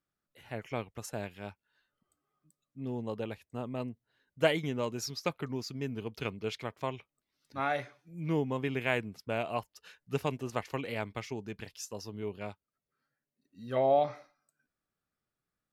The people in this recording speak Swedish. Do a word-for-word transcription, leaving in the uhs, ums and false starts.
helt klarer å plassere noen av dialektene, men det er ingen av de som snakker noe som minner om trøndersk, i hvert fall. Nei. Noe man ville regnet med at det fantes i hvert fall en person i Brekstad som gjorde. Ja.